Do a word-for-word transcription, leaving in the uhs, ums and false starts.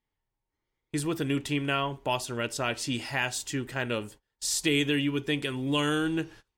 he's with a new team now, Boston Red Sox. He has to kind of stay there, you would think, and learn